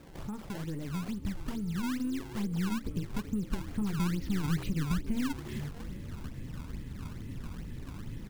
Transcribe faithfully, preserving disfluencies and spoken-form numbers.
Parfois de la visite pastorale diminue, adultes et techniques portant adolescents reçus de baptême.